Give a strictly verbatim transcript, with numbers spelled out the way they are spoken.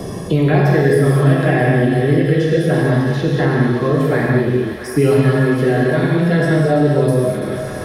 اینقدر رسانه‌های غربی برای قشر زحمتکش تحمیلکار فنی سیاه‌نمایی کردن می‌ترسن در باز کنن.